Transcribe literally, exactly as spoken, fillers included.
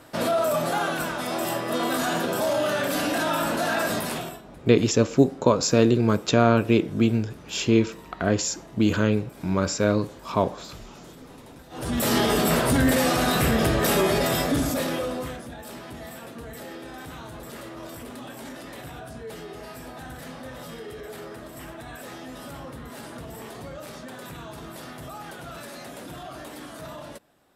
There IS A Food Court Selling Matcha Red Bean Shaved Ice behind Marcel's House.